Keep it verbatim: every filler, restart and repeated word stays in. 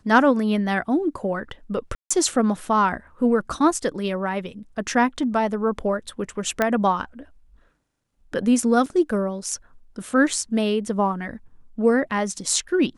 not only in their own court, but princes from afar who were constantly arriving, attracted by the reports which were spread abroad. But these lovely girls, the first maids of honor, were as discreet